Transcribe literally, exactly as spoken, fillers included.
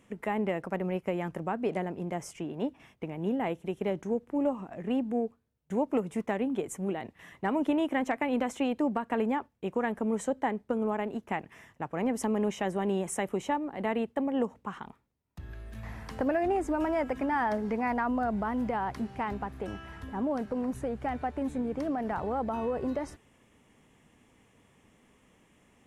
ganda kepada mereka yang terbabit dalam industri ini dengan nilai kira-kira dua puluh ribu dua puluh juta ringgit sebulan. Namun kini kerancakan industri itu bakal lenyap ekoran kemerosotan pengeluaran ikan. Laporannya bersama Nur Syazwani Saiful Syam dari Temerloh, Pahang. Temerloh ini sebenarnya terkenal dengan nama bandar ikan patin. Namun pengusaha ikan patin sendiri mendakwa bahawa industri